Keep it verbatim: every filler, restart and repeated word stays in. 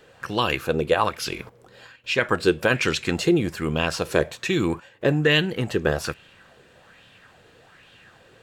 life in the galaxy. Shepard's adventures continue through Mass Effect two and then into Mass Effect